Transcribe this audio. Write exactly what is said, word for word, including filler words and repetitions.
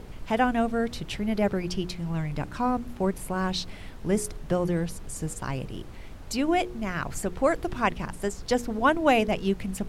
Head on over to Trina Deborah Teaching and Learning dot com forward slash List Builders Society. Do it now. Support the podcast. That's just one way that you can support